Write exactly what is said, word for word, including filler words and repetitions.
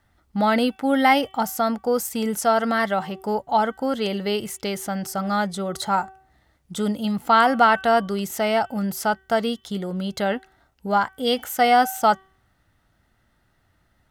मणिपुरलाई असमको सिलचरमा रहेको अर्को रेलवे स्टेसनसँग जोड्छ, जुन इम्फालबाट दुई सय उन्सत्तरी किलोमिटर वा एक सय सत्